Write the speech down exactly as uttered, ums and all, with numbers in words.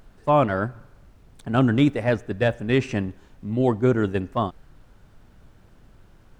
funner, and underneath it has the definition, more gooder than fun.